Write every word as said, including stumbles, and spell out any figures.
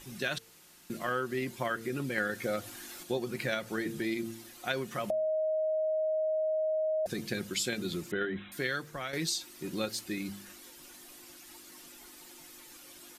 destination R V park in America, what would the cap rate be? I would probably think ten percent is a very fair price. It lets the